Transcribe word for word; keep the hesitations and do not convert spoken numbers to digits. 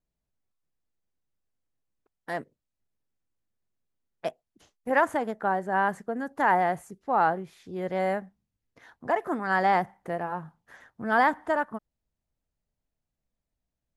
Eh, eh, Però sai che cosa? Secondo te si può riuscire, magari con una lettera, una lettera con